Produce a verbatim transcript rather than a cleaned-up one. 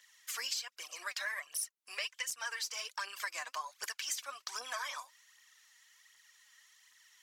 Free shipping and returns. Make this Mother's Day unforgettable with a piece from Blue Nile.